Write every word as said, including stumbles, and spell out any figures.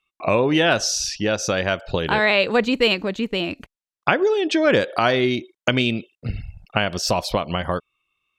Oh, yes. Yes, I have played it. All right. What'd you think? What'd you think? I really enjoyed it. I I mean, I have a soft spot in my heart